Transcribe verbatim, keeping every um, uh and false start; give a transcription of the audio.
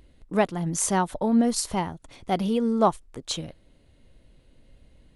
Rattler himself almost felt that he loved the church.